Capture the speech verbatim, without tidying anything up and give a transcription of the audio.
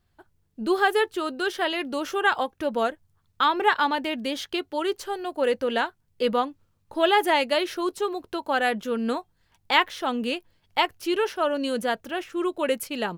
দুহাজার চোদ্দো সালের দোসরা অক্টোবর আমরা আমাদের দেশকে পরিচ্ছন্ন করে তোলা এবং খোলা জায়গায় শৌচমুক্ত করার জন্য একসঙ্গে এক চিরস্মরণীয় যাত্রা শুরু করেছিলাম।